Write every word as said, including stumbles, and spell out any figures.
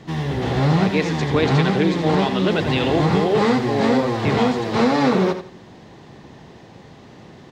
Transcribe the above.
I guess it's a question of who's more on the limit, Neil Hawthorne or Tim Austin.